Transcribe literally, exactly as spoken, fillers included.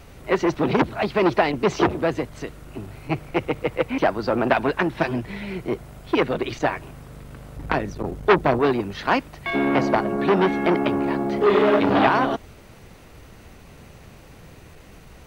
Es ist wohl hilfreich, wenn ich da ein bisschen übersetze. Tja, wo soll man da wohl anfangen? Hier würde ich sagen. Also, Opa William schreibt, es war in Plymouth in England. Im Jahr